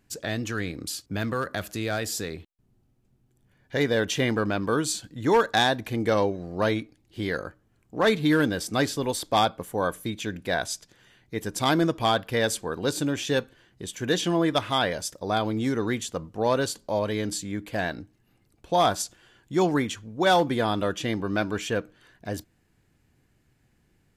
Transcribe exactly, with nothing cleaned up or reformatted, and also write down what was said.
and dreams. Member F D I C. Hey there, chamber members. Your ad can go right here. Right here in this nice little spot before our featured guest. It's a time in the podcast where listenership is traditionally the highest, allowing you to reach the broadest audience you can. Plus, you'll reach well beyond our chamber membership as